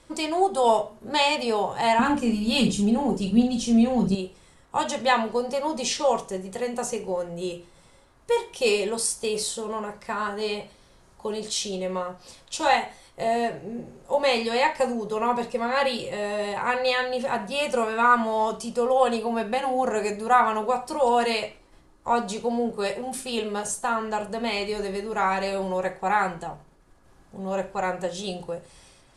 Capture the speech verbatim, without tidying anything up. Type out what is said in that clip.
contenuto medio era anche di dieci minuti, quindici minuti. Oggi abbiamo contenuti short di trenta secondi. Perché lo stesso non accade con il cinema? Cioè, eh, o meglio, è accaduto, no? Perché magari eh, anni e anni addietro avevamo titoloni come Ben-Hur che duravano quattro ore. Oggi comunque un film standard medio deve durare un'ora e quaranta, un'ora e quarantacinque.